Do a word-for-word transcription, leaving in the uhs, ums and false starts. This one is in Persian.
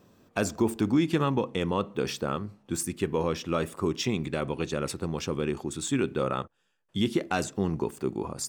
از گفتگویی که من با عماد داشتم، دوستی که باهاش لایف کوچینگ در واقع جلسات مشاوره خصوصی رو دارم، یکی از اون گفتگوهاست.